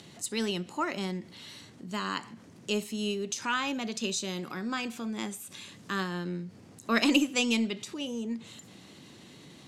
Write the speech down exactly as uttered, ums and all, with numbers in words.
It's really important that if you try meditation or mindfulness um, or anything in between,